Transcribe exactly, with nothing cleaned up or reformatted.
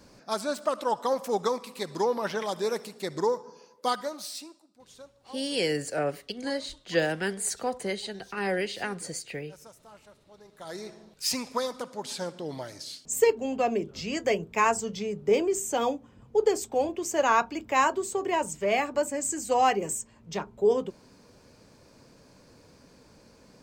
Às vezes para trocar um fogão que quebrou, uma geladeira que quebrou, pagando cinco por cento. He is of English, German, Scottish and Irish ancestry. Essas taxas podem cair cinquenta por cento ou mais. Segundo a medida, em caso de demissão, o desconto será aplicado sobre as verbas rescisórias, de acordo